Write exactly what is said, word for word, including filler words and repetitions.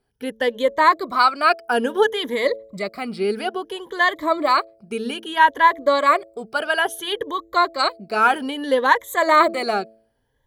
कृतज्ञताक भावनाक अनुभूति भेल जखन रेलवे बुकिंग क्लर्क हमरा दिल्लीक यात्राक दौरान ऊपरवला सीट बुक कऽ कऽ गाढ़ निन्न लेबाक सलाह देलक।